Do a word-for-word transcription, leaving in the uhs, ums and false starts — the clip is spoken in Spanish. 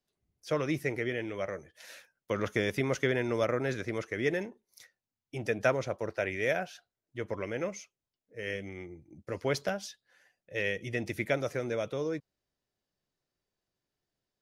Solo dicen que vienen nubarrones. Pues los que decimos que vienen nubarrones, decimos que vienen. Intentamos aportar ideas, yo por lo menos, eh, propuestas, eh, identificando hacia dónde va todo y